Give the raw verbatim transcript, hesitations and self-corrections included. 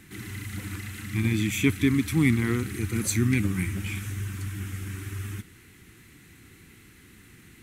And as you shift in between there, that's your mid-range.